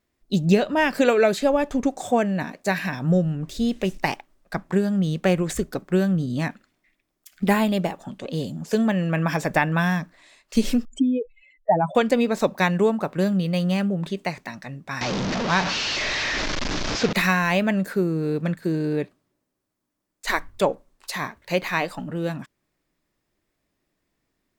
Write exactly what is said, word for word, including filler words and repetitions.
อีกเยอะมากคือเราเราเชื่อว่าทุกๆคนน่ะจะหามุมที่ไปแตะกับเรื่องนี้ไปรู้สึกกับเรื่องนี้อ่ะได้ในแบบของตัวเองซึ่งมันมันมหัศจรรย์มากที่ที่แต่ละคนจะมีประสบการณ์ร่วมกับเรื่องนี้ในแง่มุมที่แตกต่างกันไปแต่ว่าสุดท้ายมันคือมันคือฉากจบฉากท้ายๆของเรื่อง